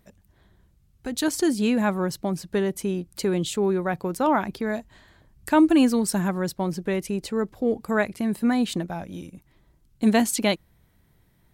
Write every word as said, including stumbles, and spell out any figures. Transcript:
But just as you have a responsibility to ensure your records are accurate, companies also have a responsibility to report correct information about you. Investigate